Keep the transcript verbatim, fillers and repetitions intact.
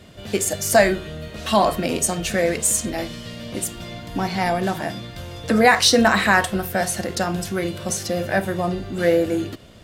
It's so part of me, it's untrue, it's, you know, it's my hair, I love it. The reaction that I had when I first had it done was really positive. Everyone really